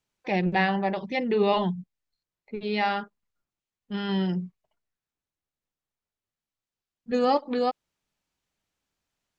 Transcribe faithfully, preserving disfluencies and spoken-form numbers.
Kẻ bàng và động thiên đường thì à, ừm, được được.